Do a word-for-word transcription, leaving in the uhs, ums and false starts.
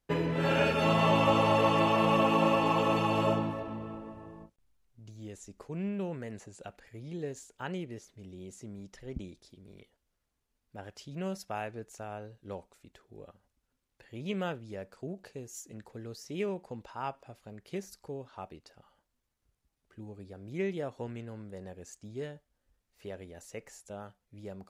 Die secundo mensis aprilis annibus millesimi tridecimi. Martinus Valbezal loquitur. Prima via crucis in Colosseo cum Papa Francisco habita. Pluria milia hominum veneris die, feria sexta, viam